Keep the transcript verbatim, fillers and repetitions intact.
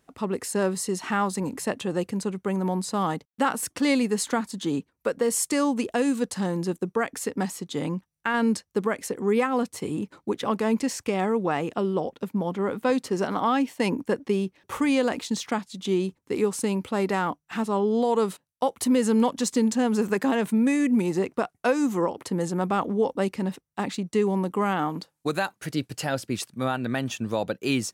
public services, housing, et cetera. They can sort of bring them on side. That's clearly the strategy, but there's still the overtones of the Brexit messaging and the Brexit reality, which are going to scare away a lot of moderate voters. And I think that the pre-election strategy that you're seeing played out has a lot of optimism, not just in terms of the kind of mood music, but over-optimism about what they can actually do on the ground. Well, that Priti Patel speech that Miranda mentioned, Robert, is